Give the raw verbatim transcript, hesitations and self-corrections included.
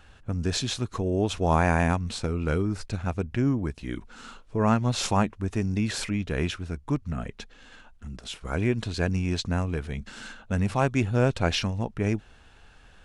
and this is the cause why I am so loath to have ado with you, for I must fight within these three days with a good knight, and as valiant as any is now living, and if I be hurt I shall not be able